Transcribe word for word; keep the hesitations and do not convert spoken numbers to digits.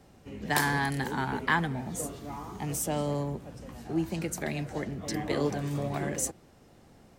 than uh, animals. And so we think it's very important to build a more